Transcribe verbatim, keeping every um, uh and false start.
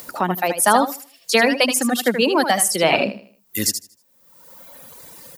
Quantified Self. Jerry, thanks so much for being with us today. It's